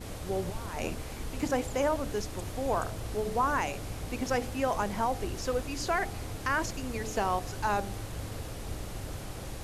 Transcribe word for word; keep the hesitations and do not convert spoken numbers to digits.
Well, why? Because I failed at this before. Well, why? Because I feel unhealthy. So if you start asking yourselves, um,